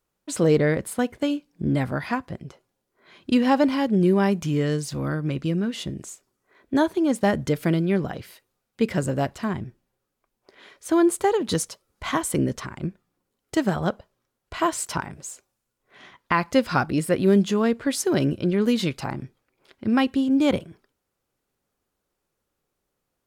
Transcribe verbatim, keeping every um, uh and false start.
Years later, it's like they never happened. You haven't had new ideas or maybe emotions. Nothing is that different in your life because of that time. So instead of just passing the time, develop pastimes. Active hobbies that you enjoy pursuing in your leisure time. It might be knitting,